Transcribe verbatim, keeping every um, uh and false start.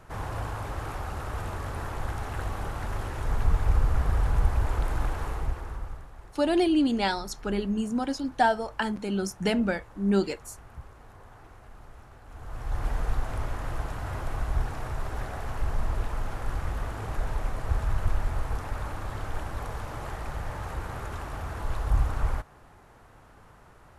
Fueron eliminados por el mismo resultado ante los Denver Nuggets.